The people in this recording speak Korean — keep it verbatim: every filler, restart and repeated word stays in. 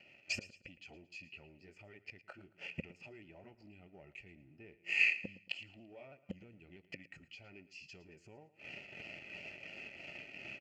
아시다시피 정치, 경제, 사회, 테크 이런 사회 여러 분야하고 얽혀 있는데 이 기후와 이런 영역들이 교차하는 지점에서